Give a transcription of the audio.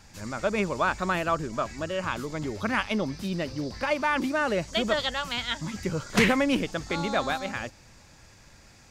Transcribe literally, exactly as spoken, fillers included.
นั่นมาก็มีเหตุผลว่าทำไมเราถึงแบบไม่ได้ถ่ายรูปกันอยู่ขนาดไอ้หนมจีนเนี่ยอยู่ใกล้บ้านพี่มากเลยได้เจอกันบ้างไหมอ่ะไม่เจอคือถ้าไม่มีเหตุจำเป็นที่แบบแวะไปหา